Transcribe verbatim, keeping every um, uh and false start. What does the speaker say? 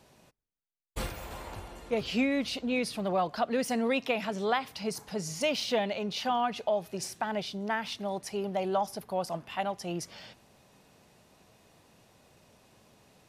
Yeah, huge news from the World Cup. Luis Enrique has left his position in charge of the Spanish national team. They lost, of course, on penalties